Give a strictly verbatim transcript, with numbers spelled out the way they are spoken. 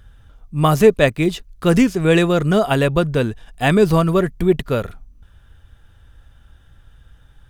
माझे पॅकेज कधीच वेळेवर न आल्याबद्दल ॲमेझॉन वर ट्विट कर